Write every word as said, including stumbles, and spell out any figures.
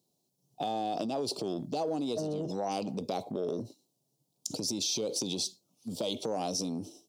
Uh, and that was cool. That one he had to do right at the back wall because his shirts are just vaporizing